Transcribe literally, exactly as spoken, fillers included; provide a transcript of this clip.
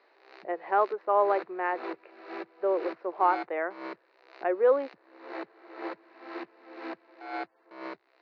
and held us all like magic, though it was so hot there. I really